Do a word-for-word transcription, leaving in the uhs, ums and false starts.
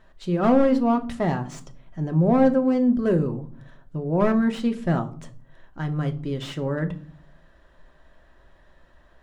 She always walked fast, and the more the wind blew, the warmer she felt, I might be assured.